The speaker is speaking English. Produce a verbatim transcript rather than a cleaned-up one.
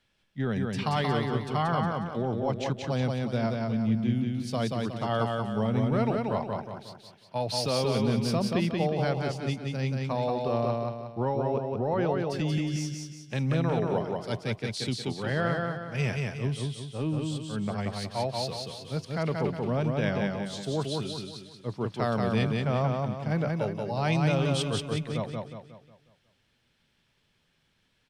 your, your entire, entire retirement, retirement, or what's your plan, plan for that, that when you do decide to retire from running rental, rental properties. Also, also, and then, and then some, some people, people have this neat thing, thing called uh, royal, royalties and mineral, mineral rights. I think, I think it's super rare. Man, man those, those, those are nice also. So that's, that's kind of a rundown of sources of retirement income, and kind of align those or think about